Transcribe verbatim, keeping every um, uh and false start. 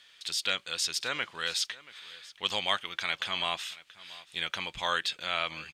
a systemic risk, where the whole market would kind of come off, you know, come apart. Um,